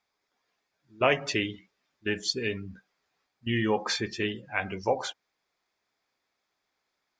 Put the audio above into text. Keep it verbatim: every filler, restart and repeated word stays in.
Lighty lives in New York City and Roxbury.